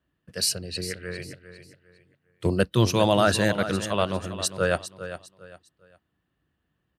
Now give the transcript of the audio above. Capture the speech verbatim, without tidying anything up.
Tessani siirryin tunnettuun suomalaiseen rakennusalan ohjelmistoon ja